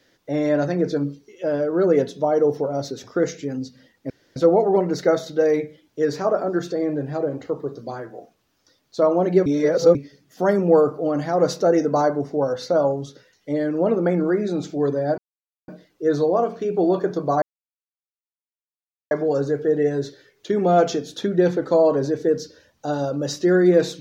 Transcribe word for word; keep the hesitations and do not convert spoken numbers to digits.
And I think it's uh, really it's vital for us as Christians. And so what we're going to discuss today is how to understand and how to interpret the Bible. So I want to give you a framework on how to study the Bible for ourselves. And one of the main reasons for that is a lot of people look at the Bible as if it is too much, it's too difficult, as if it's a mysterious